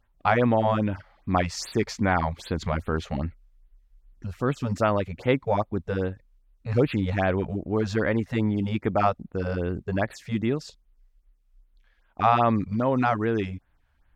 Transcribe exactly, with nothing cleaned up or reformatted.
I am on my sixth now since my first one. The first one sounded like a cakewalk with the coaching you had. Was there anything unique about the, the next few deals? Um, no, not really.